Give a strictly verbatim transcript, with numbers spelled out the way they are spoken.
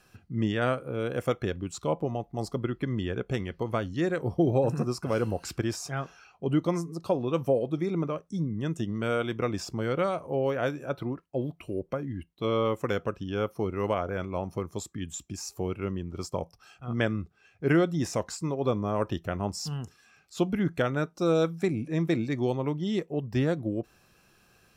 med uh, F R P-budskap om at man skal bruke mer penger på veier, og at det skal være makspris. Ja. Og du kan kalle det hva du vil, men det har ingenting med liberalisme å gjøre, og jeg, jeg tror alt håp er ute for det partiet for å være en eller annen form for spydspiss for mindre stat. Ja. Men Rød Isaksen og denne artikkelen hans, mm. så bruker han et, uh, veld, en veldig god analogi, og det går